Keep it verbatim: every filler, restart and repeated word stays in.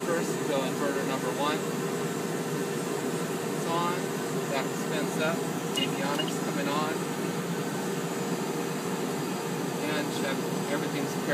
First, so inverter number one is on, that spins up, avionics coming on, and check everything's